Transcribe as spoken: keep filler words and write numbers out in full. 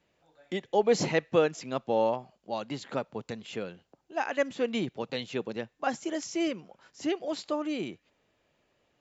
It always happen Singapore. Wow, this guy potential. Like Adam Swendy, potential, potential, but still the same, same old story.